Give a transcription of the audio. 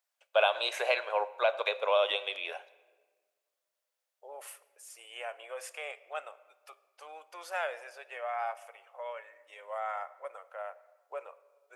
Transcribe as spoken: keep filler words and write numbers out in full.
Para mí ese es el mejor plato que he probado yo en mi vida. Uf, sí, amigo, es que, bueno, tú, tú, tú sabes, eso lleva frijol, lleva, bueno, acá, bueno,